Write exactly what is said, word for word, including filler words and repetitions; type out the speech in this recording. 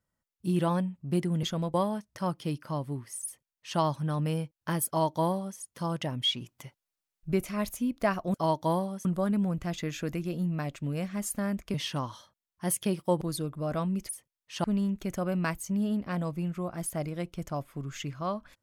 ایران بدون شما باد تا کیکاووس. شاهنامه از آغاز تا جمشید. به ترتیب ده اون آغاز عنوان منتشر شده این مجموعه هستند که شاه از کیقا بزرگواران میتونید کتاب متنی این عناوین رو از طریق کتاب فروشی ها